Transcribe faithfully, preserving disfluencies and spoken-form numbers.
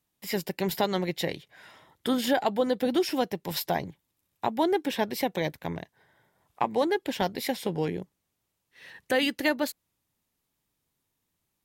з таким станом речей. Тут же або не придушувати повстань, або не пишатися предками, або не пишатися собою. Та й треба